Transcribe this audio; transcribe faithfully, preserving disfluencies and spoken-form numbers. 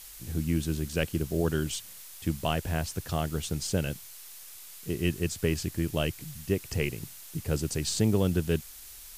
who uses executive orders to bypass the Congress and Senate. It, it's basically like dictating, because it's a single individual